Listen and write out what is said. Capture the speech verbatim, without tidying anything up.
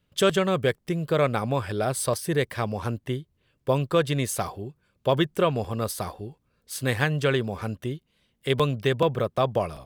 ପାଞ୍ଚ ଜଣ ବ୍ୟକ୍ତିଙ୍କର ନାମ ହେଲା ଶଶିରେଖା ମହାନ୍ତି, ପଙ୍କଜିନୀ ସାହୁ, ପବିତ୍ର ମୋହନ ସାହୁ, ସ୍ନେହାଞ୍ଜଳୀ ମହାନ୍ତି ଏବଂ ଦେବବ୍ରତ ବଳ ।